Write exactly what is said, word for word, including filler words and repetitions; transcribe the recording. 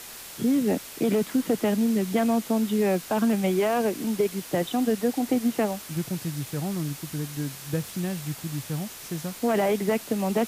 Et le tout se termine bien entendu euh, par le meilleur, une dégustation de deux comtés différents. Deux comtés différents, donc du coup peut-être de, d'affinage du coup différent, c'est ça ? Voilà, exactement,